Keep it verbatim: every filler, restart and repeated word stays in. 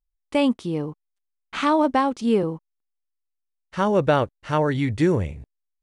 Thank you. How about you? How about, how are you doing?